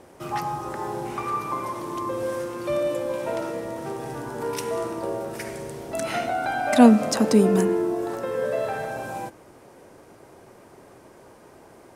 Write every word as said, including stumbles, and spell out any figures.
그럼 저도 이만.